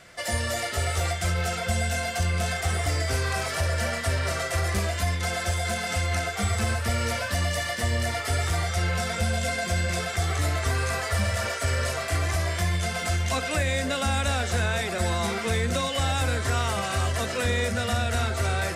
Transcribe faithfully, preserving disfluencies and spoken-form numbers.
Lindo laranjeira, oh, lindo laranjal, oh, lindo laranjeira.